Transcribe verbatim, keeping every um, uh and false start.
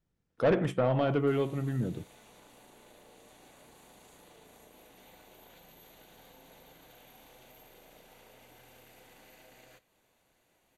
Garipmiş, ben Almanya'da böyle olduğunu bilmiyordum.